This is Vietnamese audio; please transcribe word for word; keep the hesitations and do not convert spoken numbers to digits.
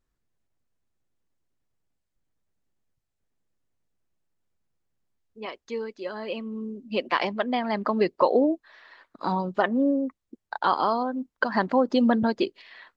Dạ chưa chị ơi, em hiện tại em vẫn đang làm công việc cũ, ờ, vẫn ở con thành phố Hồ Chí Minh thôi chị.